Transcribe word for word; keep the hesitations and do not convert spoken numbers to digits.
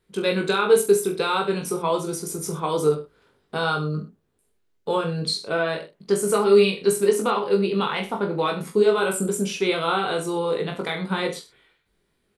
Du wenn du da bist, bist du da, wenn du zu Hause bist, bist du zu Hause. Ähm, und äh, das ist auch irgendwie das ist aber auch irgendwie immer einfacher geworden. Früher war das 'n bisschen schwerer. Also, in der Vergangenheit